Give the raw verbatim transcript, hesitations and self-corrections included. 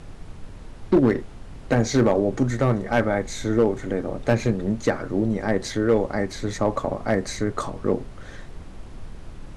对，但是吧，我不知道你爱不爱吃肉之类的。但是你假如你爱吃肉，爱吃烧烤，爱吃烤肉。